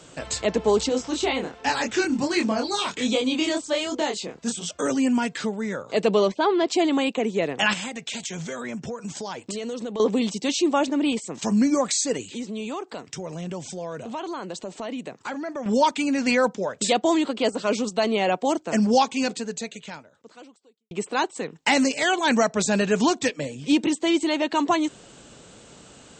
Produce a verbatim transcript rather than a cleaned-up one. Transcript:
Это получилось случайно. And I couldn't believe my luck. И я не верил в свою удачу. This was early in my career. Это было в самом начале моей карьеры. And I had to catch a very important flight. Мне нужно было вылететь очень важным рейсом. From New York City. Из Нью-Йорка. To Orlando, Florida. В Орландо, штат Флорида. I remember walking into the airport. Я помню, как я захожу в здание аэропорта. And walking up to the ticket counter. Подхожу к стойке регистрации. And the airline representative looked at me. И представитель авиакомпании